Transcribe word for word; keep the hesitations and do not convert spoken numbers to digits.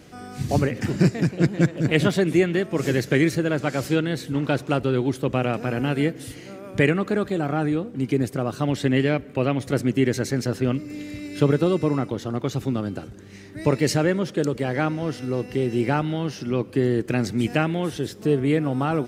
Hombre, eso se entiende porque despedirse de las vacaciones nunca es plato de gusto para, para nadie, pero no creo que la radio, ni quienes trabajamos en ella, podamos transmitir esa sensación, sobre todo por una cosa, una cosa fundamental. Porque sabemos que lo que hagamos, lo que digamos, lo que transmitamos, esté bien o mal,